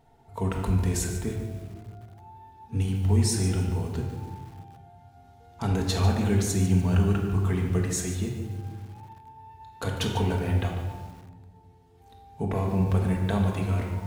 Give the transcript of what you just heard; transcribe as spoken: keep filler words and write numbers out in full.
கொடுக்கும் தேசத்தில் நீ போய் சேரும்போது அந்த ஜாதிகள் செய்யும் அருவருப்புகளின்படி செய்ய கற்றுக்கொள்ள வேண்டாம். உபாகமம் பதினெட்டாம் அதிகாரம்